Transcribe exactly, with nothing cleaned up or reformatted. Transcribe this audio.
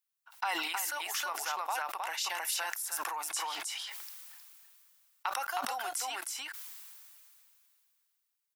Алиса, Алиса ушла в зоопарк, зоопарк попрощаться, попрощаться с Бронтией. А пока а дома тихо.